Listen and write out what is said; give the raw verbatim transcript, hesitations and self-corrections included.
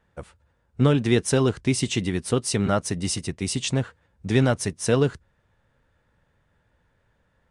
ноль два целых тысяча девятьсот семнадцать десятитысячных, двенадцать целых